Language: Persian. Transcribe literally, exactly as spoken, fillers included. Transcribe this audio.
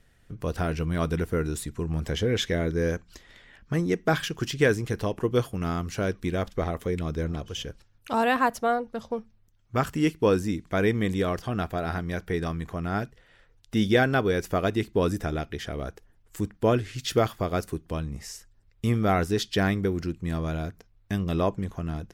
با ترجمه عادل فردوسی پور منتشرش کرده. من یه بخش کوچیکی از این کتاب رو بخونم، شاید بی ربط به حرفای نادر نباشه. آره حتما بخون. وقتی یک بازی برای میلیاردها نفر اهمیت پیدا می‌کند، دیگر نباید فقط یک بازی تلقی شود. فوتبال هیچ وقت فقط فوتبال نیست. این ورزش جنگ به وجود می‌آورد، انقلاب می‌کند،